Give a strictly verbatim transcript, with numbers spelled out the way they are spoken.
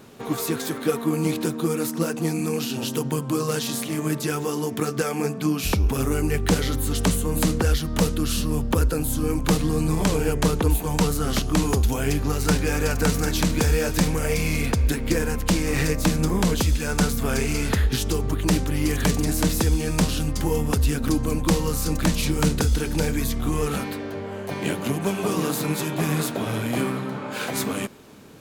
У всех все как у них, такой расклад не нужен. Чтобы была счастливой, дьяволу продам и душу. Порой мне кажется, что солнце даже потушу. Потанцуем под луной, а потом снова зажгу. Твои глаза горят, а значит горят и мои. Так короткие эти ночи для нас двоих. И чтобы к ней приехать, мне совсем не нужен повод. Я грубым голосом кричу этот трек на весь город. Я грубым голосом тебе спою свою